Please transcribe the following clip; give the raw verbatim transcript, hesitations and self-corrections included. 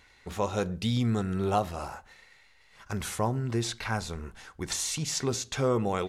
for her demon lover. And from this chasm, with ceaseless turmoil,